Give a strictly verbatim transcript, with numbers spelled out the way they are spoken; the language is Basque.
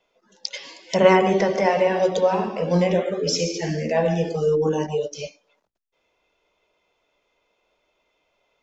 Errealitate areagotua eguneroko bizitzan erabiliko dugula diote.